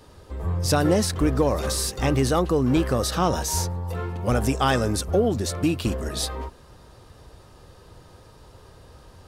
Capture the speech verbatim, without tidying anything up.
Zanes Grigoras and his uncle Nikos Halas, one of the island's oldest beekeepers,